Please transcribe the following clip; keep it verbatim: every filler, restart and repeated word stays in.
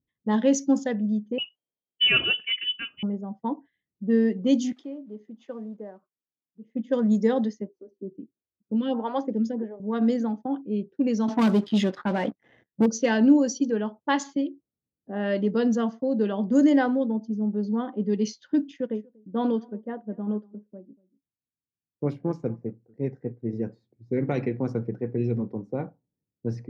la responsabilité pour mes enfants de d'éduquer des futurs leaders, des futurs leaders de cette société. Moi, vraiment, c'est comme ça que je vois mes enfants et tous les enfants avec qui je travaille. Donc c'est à nous aussi de leur passer, heu, les bonnes infos, de leur donner l'amour dont ils ont besoin et de les structurer dans notre cadre et dans notre foyer. Franchement, ça me fait très, très plaisir. Tu sais même pas à quel point ça me fait très plaisir d'entendre ça, parce que